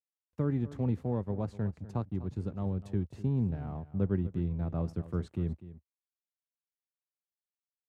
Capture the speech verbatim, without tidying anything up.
thirty to twenty-four over Western Kentucky, which is an oh and two team now. Liberty being now that was their first game.